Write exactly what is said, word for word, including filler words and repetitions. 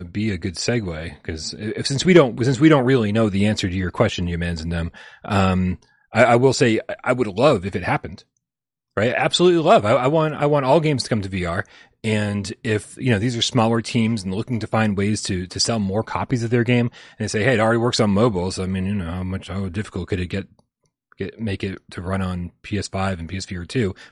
be a good segue, because if, since we don't, since we don't really know the answer to your question, Humans and them, um, I, I will say I would love if it happened, right? Absolutely love. I, I want, I want all games to come to V R. And if, you know, these are smaller teams and looking to find ways to, to sell more copies of their game, and they say, hey, it already works on mobile. So, I mean, you know, how much, how difficult could it get, get, make it to run on P S five and P S V R two?